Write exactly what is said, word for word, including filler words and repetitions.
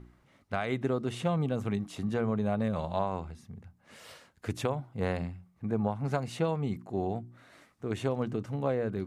나이 들어도 시험이란 소리는 진절머리 나네요. 아우, 했습니다. 그쵸? 예. 근데 뭐 항상 시험이 있고 또 시험을 또 통과해야 되고